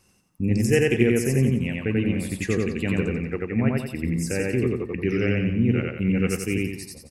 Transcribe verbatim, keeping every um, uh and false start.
Нельзя переоценить необходимость учета гендерной проблематики в инициативах по поддержанию мира и миростроительства.